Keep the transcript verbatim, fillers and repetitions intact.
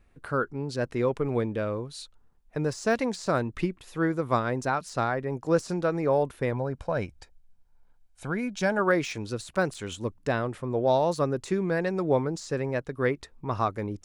the curtains at the open windows, and the setting sun peeped through the vines outside and glistened on the old family plate. Three generations of Spencers looked down from the walls on the two men and the woman sitting at the great mahogany